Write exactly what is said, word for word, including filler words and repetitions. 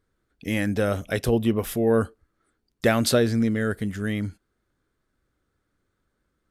And uh, I told you before, downsizing the American dream.